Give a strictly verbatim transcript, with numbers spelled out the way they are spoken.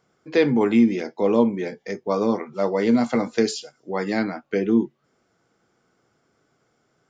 En Bolivia, Colombia, Ecuador, la Guayana Francesa, Guayana, Perú.